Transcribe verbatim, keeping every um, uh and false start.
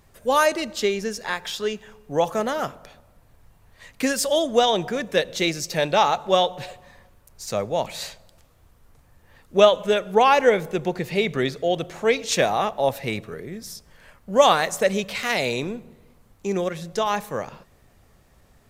Why did Jesus actually rock on up? Because it's all well and good that Jesus turned up. Well, so what? Well, the writer of the book of Hebrews, or the preacher of Hebrews, writes that he came in order to die for us.